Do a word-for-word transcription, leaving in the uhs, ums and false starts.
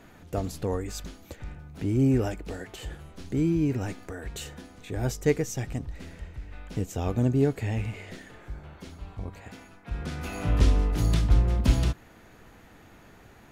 dumb stories. Be like Bert. Be like Bert. Just take a second. It's all gonna be okay. Okay.